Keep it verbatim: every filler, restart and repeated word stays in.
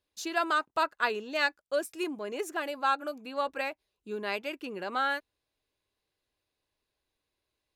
शिरो मागपाक आयिल्ल्यांक असली मनीसघाणी वागणूक दिवप रे युनायटेड किंगडमांत?